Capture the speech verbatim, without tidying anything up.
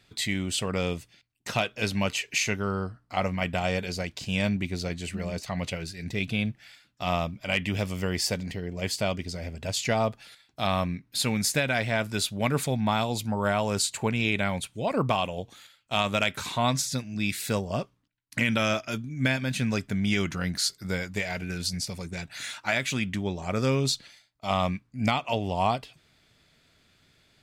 to sort of cut as much sugar out of my diet as I can because I just realized how much I was intaking. Um, and I do have a very sedentary lifestyle because I have a desk job. Um, so instead I have this wonderful Miles Morales twenty-eight ounce water bottle uh, that I constantly fill up. And uh, Matt mentioned like the Mio drinks, the the additives and stuff like that. I actually do a lot of those. Um, not a lot.